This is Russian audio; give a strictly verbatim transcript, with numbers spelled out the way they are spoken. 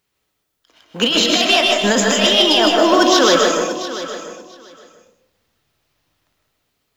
Гришковец, настроение улучшилось.